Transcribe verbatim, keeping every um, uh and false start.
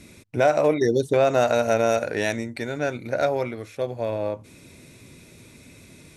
لا قول لي يا باشا، انا انا يعني يمكن انا القهوه اللي بشربها